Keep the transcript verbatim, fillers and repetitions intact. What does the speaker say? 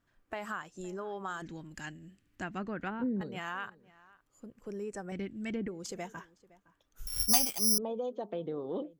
ไปหาฮีโร่มารวมกันแต่ปรากฏว่าอันเนี้ยคุณคุณลี่จะไม่ได้ไม่ได้ดูใช่ไหมคะไม่ไม่ได้จะไปดู